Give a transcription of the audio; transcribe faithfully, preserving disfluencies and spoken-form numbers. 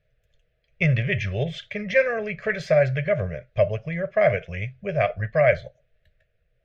Individuals can generally criticize the government, publicly or privately, without reprisal.